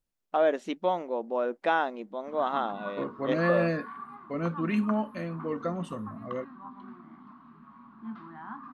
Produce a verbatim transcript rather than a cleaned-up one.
A ver, si pongo volcán y pongo, ajá, eh, esto. Pone, pone turismo en Volcán Osorno. A ver.